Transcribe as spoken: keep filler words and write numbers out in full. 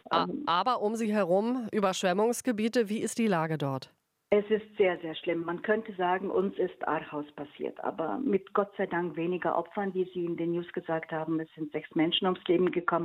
Aber um Sie herum Überschwemmungsgebiete. Wie ist die Lage dort? Es ist sehr, sehr schlimm. Man könnte sagen, uns ist Aarhus passiert, aber mit Gott sei Dank weniger Opfern, wie Sie in den News gesagt haben. Es sind sechs Menschen ums Leben gekommen.